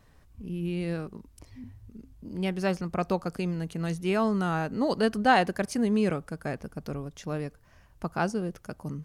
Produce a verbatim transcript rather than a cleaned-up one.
И не обязательно про то, как именно кино сделано. Ну, это да, это картина мира какая-то, которую вот человек показывает, как он